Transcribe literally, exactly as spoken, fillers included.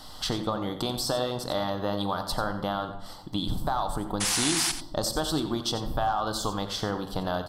Make sure you go into your game settings, and then you want to turn down the foul frequencies, especially reach and foul. This will make sure we can uh,